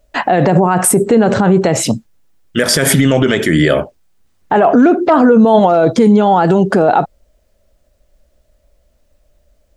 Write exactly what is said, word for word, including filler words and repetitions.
euh, d'avoir accepté notre invitation. Merci infiniment de m'accueillir. Alors, le Parlement euh, kényan a donc euh,